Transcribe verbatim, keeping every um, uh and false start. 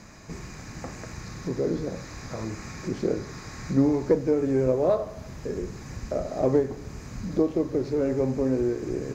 Bukan Luego cantaría la va, avec d'autres personnes compone